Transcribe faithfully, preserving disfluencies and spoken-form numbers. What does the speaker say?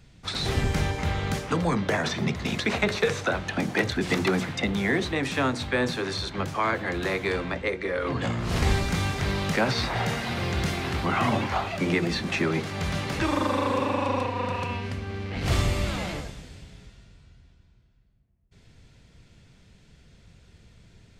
No more embarrassing nicknames. We can't just stop doing bits we've been doing for ten years. My name's Sean Spencer. This is my partner, Lego, my ego. No. Gus, we're home. You can give me some Chewy.